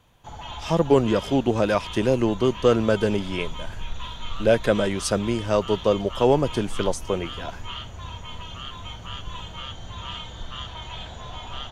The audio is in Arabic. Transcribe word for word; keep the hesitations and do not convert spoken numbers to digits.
حرب يخوضها الاحتلال ضد المدنيين، لا كما يسميها ضد المقاومة الفلسطينية.